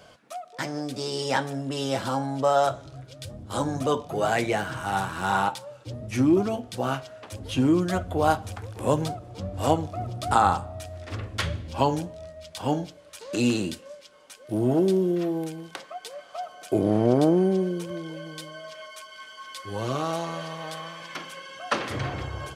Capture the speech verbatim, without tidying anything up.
Andi ambi hamba, hamba kwa ya ha ha, juno kwa, juno kwa, hum hum a, hum hum e, ooh, ooh, wow.